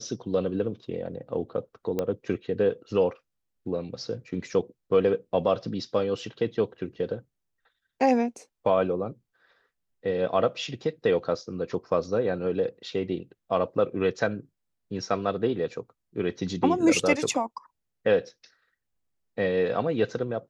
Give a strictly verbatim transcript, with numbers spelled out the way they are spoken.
nasıl kullanabilirim ki? Yani avukatlık olarak Türkiye'de zor kullanması. Çünkü çok böyle abartı bir İspanyol şirket yok Türkiye'de Evet. faal olan. Ee, Arap şirket de yok aslında çok fazla. Yani öyle şey değil. Araplar üreten insanlar değil ya çok. Üretici Ama değiller daha müşteri çok. çok. Evet. Ee, ama yatırım yap